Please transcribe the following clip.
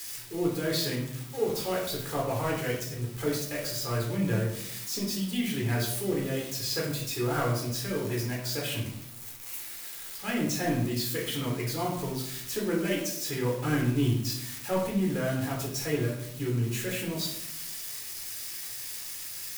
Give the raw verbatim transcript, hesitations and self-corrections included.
or dosing, or types of carbohydrates in the post-exercise window, since he usually has forty-eight to seventy-two hours until his next session. I intend these fictional examples to relate to your own needs, helping you learn how to tailor your nutritional